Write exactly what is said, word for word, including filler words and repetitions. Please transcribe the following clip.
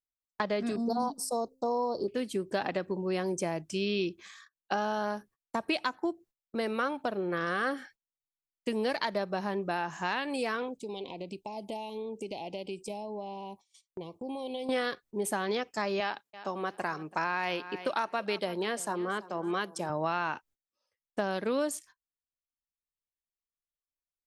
Ada juga Mm-mm. soto, itu juga ada bumbu yang jadi. Eh, tapi aku memang pernah dengar ada bahan-bahan yang cuman ada di Padang, tidak ada di Jawa. Nah, aku mau nanya, misalnya kayak tomat rampai, itu apa bedanya sama tomat Jawa? Terus